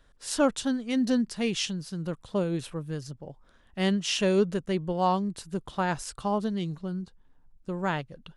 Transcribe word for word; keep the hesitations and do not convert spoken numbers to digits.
Certain indentations in their clothes were visible, and showed that they belonged to the class called in England the ragged.